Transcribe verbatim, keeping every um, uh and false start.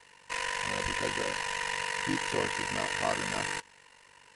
uh, because the heat source is not hot enough.